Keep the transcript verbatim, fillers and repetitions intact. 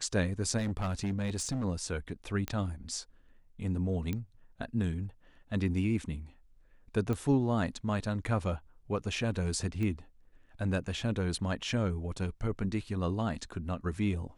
next day, the same party made a similar circuit three times, in the morning, at noon, and in the evening, that the full light might uncover what the shadows had hid, and that the shadows might show what a perpendicular light could not reveal.